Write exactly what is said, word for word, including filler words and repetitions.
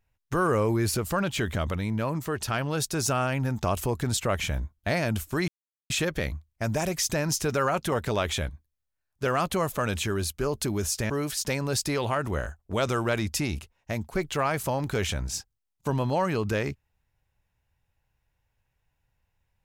Burrow is a furniture company known for timeless design and thoughtful construction, and free shipping, and that extends to their outdoor collection. Their outdoor furniture is built to withstand proof stainless steel hardware, weather-ready teak, and quick-dry foam cushions. For Memorial Day,